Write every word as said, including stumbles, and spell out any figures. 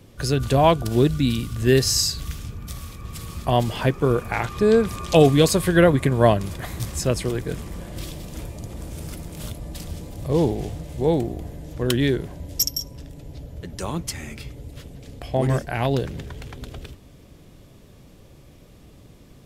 Because a dog would be this um, hyperactive. Oh, we also figured out we can run. So that's really good. Oh, whoa. What are you? A dog tag. Palmer Allen.